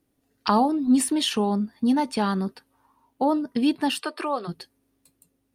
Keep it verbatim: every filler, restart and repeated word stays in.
А он не смешон, не натянут, он, видно, что тронут.